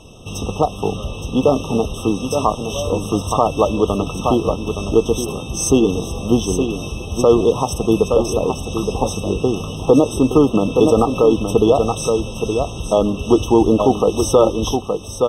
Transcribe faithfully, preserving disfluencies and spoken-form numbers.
to the platform. You don't connect through touch or through type like you would on a computer. You're just seeing it visually. So it has to be the best that it could possibly be. The next improvement is an upgrade to the app, um, which will incorporate certain